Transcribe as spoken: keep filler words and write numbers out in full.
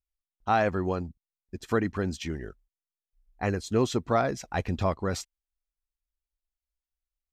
Hi, everyone. It's Freddie Prinze Junior And it's no surprise I can talk wrestling.